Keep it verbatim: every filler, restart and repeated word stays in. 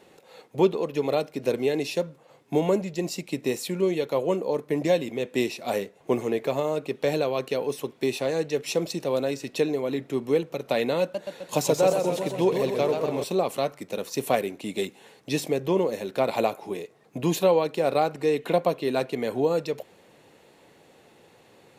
बुध और जुमरात की दरमियानी शब मुमंदी जिनसी की तहसीलों यकागुंड और पिंडियाली में पेश आए। उन्होंने कहा कि पहला वाक़या उस वक्त पेश आया जब शमसी तवानाई से चलने वाली ट्यूबवेल पर तैनात खसदार फोर्स के दो एहलकारों पर मुसल्लह अफराद की तरफ से फायरिंग की गई, जिसमें दोनों एहलकार हलाक हुए। दूसरा वाक़या रात गए कडपा के इलाके में हुआ जब